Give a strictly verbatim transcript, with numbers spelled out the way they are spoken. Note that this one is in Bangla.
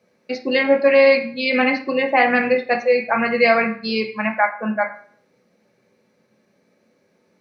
স্কুলের ভেতরে গিয়ে মানে স্কুলের স্যার ম্যামদের কাছে আমরা যদি আবার গিয়ে মানে প্রাক্তন প্রাক্তন